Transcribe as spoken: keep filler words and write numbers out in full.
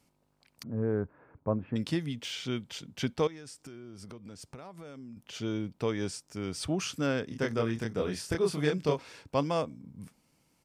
Pan Sienkiewicz, czy, czy to jest zgodne z prawem, czy to jest słuszne i tak dalej, i tak dalej. Z tego co wiem, to pan ma